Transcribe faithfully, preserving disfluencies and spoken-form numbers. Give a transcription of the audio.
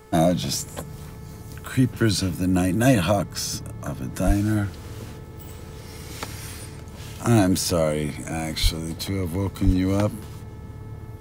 Uh, just creepers of the night, nighthawks of a diner. I'm sorry, actually, to have woken you up.